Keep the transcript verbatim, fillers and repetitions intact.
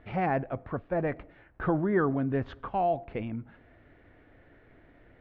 had a prophetic career when this call came.